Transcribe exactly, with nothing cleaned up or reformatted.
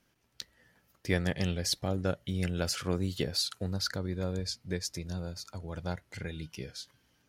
Tiene en la espalda y en las rodillas unas cavidades destinadas a guardar reliquias.